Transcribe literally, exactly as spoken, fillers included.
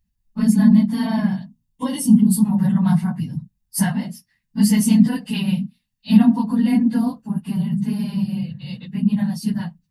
Pues la neta, puedes incluso moverlo más rápido, ¿sabes? O sea, siento que era un poco lento por quererte eh, venir a la ciudad.